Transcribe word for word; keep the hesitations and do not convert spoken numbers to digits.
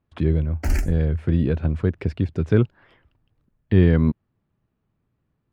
styrker nu, øh, fordi at han frit kan skifte til. Øh,